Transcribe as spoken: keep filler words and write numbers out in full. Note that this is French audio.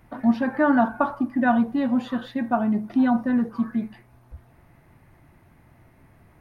ont chacun leurs particularités recherchées par une clientèle typique.